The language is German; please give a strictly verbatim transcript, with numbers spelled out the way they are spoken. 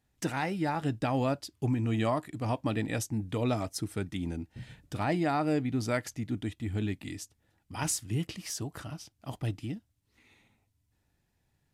drei Jahre dauert, um in New York überhaupt mal den ersten Dollar zu verdienen. Drei Jahre, wie du sagst, die du durch die Hölle gehst. War es wirklich so krass? Auch bei dir?